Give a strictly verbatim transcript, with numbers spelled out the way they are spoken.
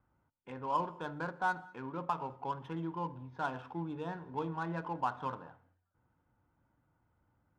Edo aurten bertan Europako Kontseiluko Giza Eskubideen Goi Mailako Batzordea.